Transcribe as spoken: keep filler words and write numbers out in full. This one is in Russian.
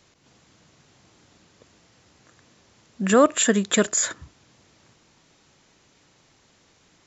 джордж ричардс